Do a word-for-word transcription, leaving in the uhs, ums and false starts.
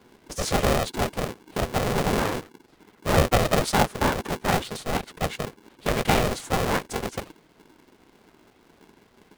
Mister Sutherland was talking. He had been another man. When he busied himself about the preparations for the expedition, he regained his former activity.